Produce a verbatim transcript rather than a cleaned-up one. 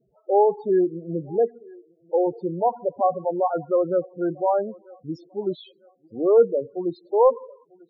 or to neglect or to mock the path of Allah Azza wa Jalla through implying these foolish words and foolish thoughts,